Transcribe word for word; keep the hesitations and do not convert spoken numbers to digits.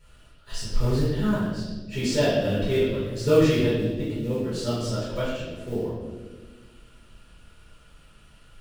I suppose it has, she said meditatively, as though she had been thinking over some such question before.